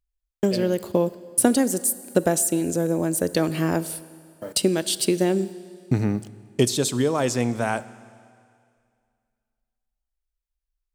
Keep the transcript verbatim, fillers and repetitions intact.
It was and, really cool. Sometimes it's the best scenes are the ones that don't have right. too much to them. Mm-hmm. It's just realizing that